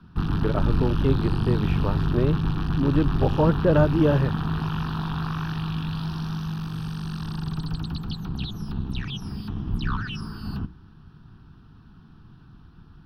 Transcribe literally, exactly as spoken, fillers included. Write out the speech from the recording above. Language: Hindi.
ग्राहकों के गिरते विश्वास ने मुझे बहुत डरा दिया है।